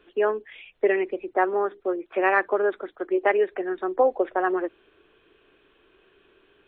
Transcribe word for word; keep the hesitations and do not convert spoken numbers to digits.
pero necesitamos pois chegar a acordos cos propietarios que non son poucos, falamos de